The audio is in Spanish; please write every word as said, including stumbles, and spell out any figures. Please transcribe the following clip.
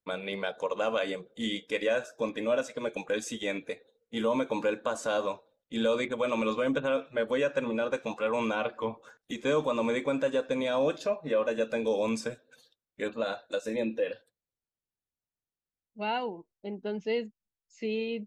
man, ni me acordaba y, em- y quería continuar, así que me compré el siguiente. Y luego me compré el pasado. Y luego dije, bueno, me los voy a empezar, me voy a terminar de comprar un arco. Y te digo, cuando me di cuenta ya tenía ocho y ahora ya tengo once, que es la, la serie entera. Wow. Entonces, sí.